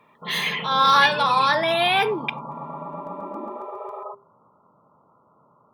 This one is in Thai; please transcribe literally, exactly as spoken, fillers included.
อ๋อ ล้อเล่น